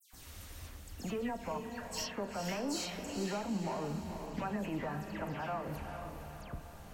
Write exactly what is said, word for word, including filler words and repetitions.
Llena poc, sopa menys i dorm molt. Bona vida, camperol.